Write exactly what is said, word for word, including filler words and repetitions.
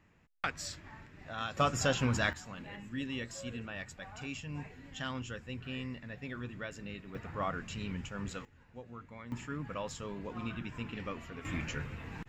Thoughts? Uh, I thought the session was excellent. It really exceeded my expectation, challenged our thinking, and I think it really resonated with the broader team in terms of what we're going through, but also what we need to be thinking about for the future.